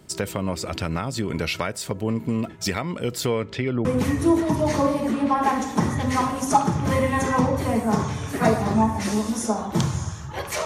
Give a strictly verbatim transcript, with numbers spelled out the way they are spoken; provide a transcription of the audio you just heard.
Stefanos Athanasiou in der Schweiz verbunden. Sie haben äh, zur Theologie...